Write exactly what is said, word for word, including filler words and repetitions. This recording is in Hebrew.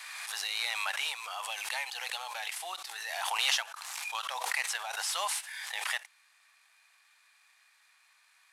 וזה יהיה מדהים, אבל גם אם זה לא ייגמר באליפות, אנחנו נהיה שם באותו קצב עד הסוף, מבחינת